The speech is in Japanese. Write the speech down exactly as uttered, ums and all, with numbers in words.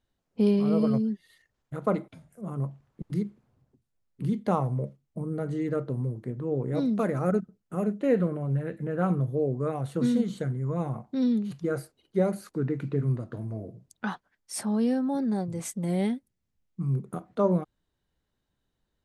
へあ、だからえ。やっぱりあのギ、ギターも同じだと思うけど、やっうん。ぱりある、ある程度の、ね、値段の方が初うん。心者にはうん。弾きやす、弾きやすくできてるんだと思あ、そういうもんなんですね。う。うん、あ、多分